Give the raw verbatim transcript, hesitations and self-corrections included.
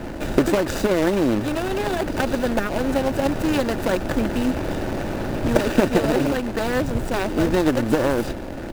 It's like serene. You know when you're like up in the mountains and it's empty and it's like creepy? You like feel it's like bears and stuff. You think it's bears.